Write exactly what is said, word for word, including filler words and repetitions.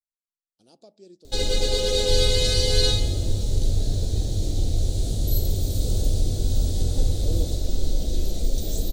A na papieri to...